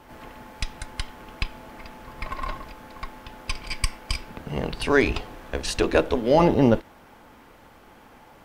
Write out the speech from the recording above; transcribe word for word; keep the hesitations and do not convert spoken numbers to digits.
And three. I've still got the one in the